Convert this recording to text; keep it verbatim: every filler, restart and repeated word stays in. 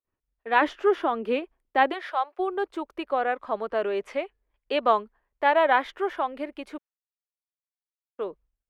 রাষ্ট্রসংঘে তাদের সম্পূর্ণ চুক্তি করার ক্ষমতা রয়েছে এবং তারা রাষ্ট্রসংঘের কিছু